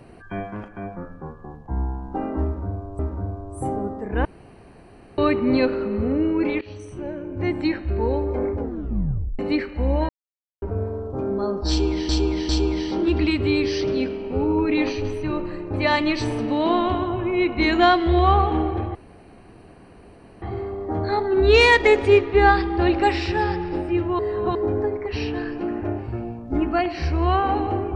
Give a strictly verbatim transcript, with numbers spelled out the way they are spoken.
С утра сегодня хмуришься до сих пор, до сих пор молчишь, не глядишь и куришь все, тянешь свой беломор. А мне до тебя только шаг всего, только шаг небольшой.